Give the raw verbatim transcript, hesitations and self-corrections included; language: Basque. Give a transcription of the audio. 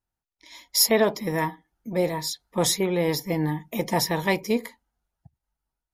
Zer ote da, beraz, posible ez dena, eta zergatik?